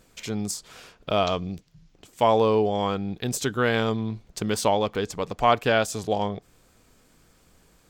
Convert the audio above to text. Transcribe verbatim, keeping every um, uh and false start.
questions. Um, follow on Instagram to miss all updates about the podcast as long